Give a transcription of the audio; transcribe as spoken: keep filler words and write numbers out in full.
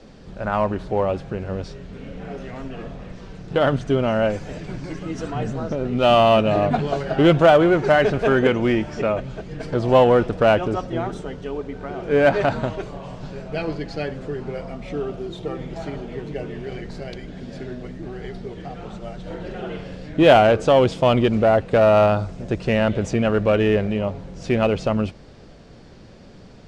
An hour before, I was pretty nervous. How's your arm doing? Your arm's doing all right. Need some ice last week? No, no. We've been pra we've been practicing for a good week, so it was well worth the practice. Built up the arm strength, Joe would be proud. Yeah. That was exciting for you, but I'm sure the starting the season here has got to be really exciting considering what you were able to accomplish last year. Yeah, it's always fun getting back uh, to camp and seeing everybody, and you know, seeing how their summers